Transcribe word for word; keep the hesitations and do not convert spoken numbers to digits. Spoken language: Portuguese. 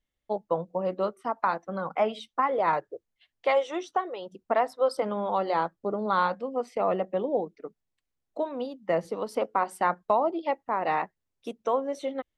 roupa, um corredor de sapato, não, é espalhado. Que é justamente para se você não olhar por um lado, você olha pelo outro. Comida, se você passar, pode reparar que todos esses